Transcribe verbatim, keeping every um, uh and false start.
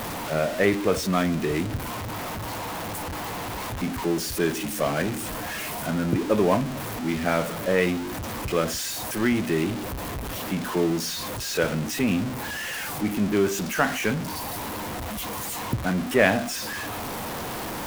uh, a plus nine d equals thirty-five. And then the other one, we have a plus three d equals seventeen. We can do a subtraction and get